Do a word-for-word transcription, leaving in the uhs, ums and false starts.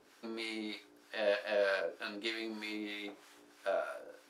me uh, uh, and giving me uh,